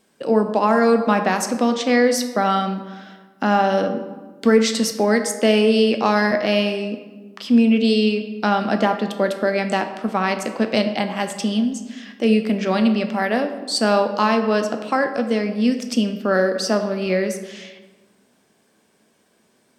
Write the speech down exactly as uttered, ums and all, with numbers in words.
or borrowed my basketball chairs from uh, Bridge to Sports. They are a community um, adapted sports program that provides equipment and has teams that you can join and be a part of. So I was a part of their youth team for several years.